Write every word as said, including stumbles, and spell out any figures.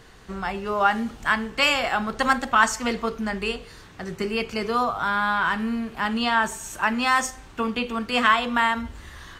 అయ్యో అన్ అంటే మొత్తం అంతా ఫాస్ట్గా వెళ్ళిపోతుందండి, అది తెలియట్లేదు. అన్యాస్ అన్యాస్ ట్వంటీ ట్వంటీ హాయ్ మ్యామ్,